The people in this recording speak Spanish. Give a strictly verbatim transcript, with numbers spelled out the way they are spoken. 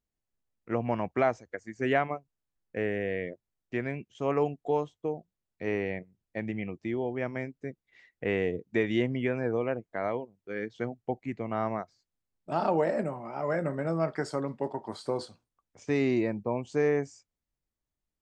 Los monoplazas, que así se llaman, eh, tienen solo un costo, eh, en diminutivo, obviamente, eh, de diez millones de dólares cada uno. Entonces, eso es un poquito nada más. Ah, bueno, ah, bueno, menos mal que es solo un poco costoso. Sí, entonces,